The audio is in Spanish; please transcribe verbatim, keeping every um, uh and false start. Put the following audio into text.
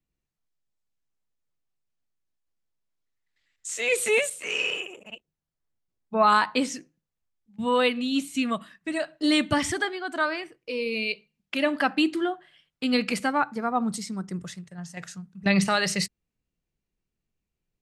Sí, sí, sí. Buah, es buenísimo. Pero le pasó también otra vez eh, que era un capítulo en el que estaba, llevaba muchísimo tiempo sin tener sexo. En plan, estaba desesperada.